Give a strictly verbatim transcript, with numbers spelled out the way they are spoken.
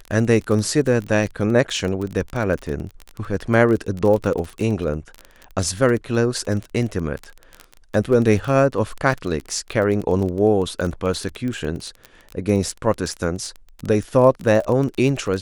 and they considered their connection with the Palatine, who had married a daughter of England, as very close and intimate, and when they heard of Catholics carrying on wars and persecutions against Protestants, they thought their own interest